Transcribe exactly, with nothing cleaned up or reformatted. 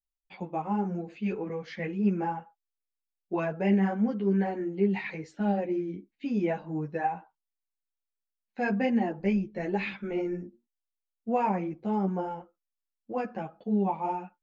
رَحَبْعَامُ في أورشليم وبنى مدنا للحصار في يهوذا فبنى بيت لحم وعظام وتقوع